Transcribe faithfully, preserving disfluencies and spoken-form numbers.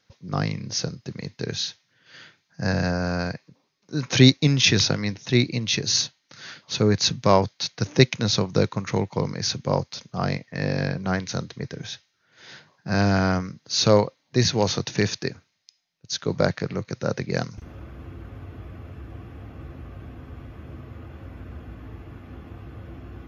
nine centimeters. Uh, three inches, I mean three inches. So it's about, the thickness of the control column is about nine, uh, nine centimeters. Um, so this was at fifty. Let's go back and look at that again.